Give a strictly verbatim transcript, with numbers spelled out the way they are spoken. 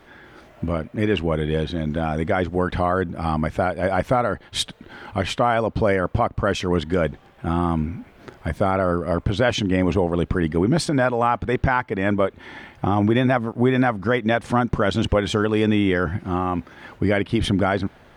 But it is what it is, and uh, the guys worked hard. Um, I thought I, I thought our st- our style of play, our puck pressure was good. Um, I thought our, our possession game was overly pretty good. We missed the net a lot, but they pack it in. But um, we didn't have we didn't have great net front presence. But it's early in the year. Um, we got to keep some guys. In-